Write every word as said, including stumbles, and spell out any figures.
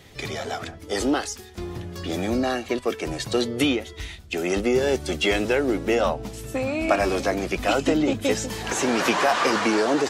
querida Laura. Es más, viene un ángel porque en estos días yo vi el video de tu gender reveal. Sí. Para los damnificados del I C F E S significa el video donde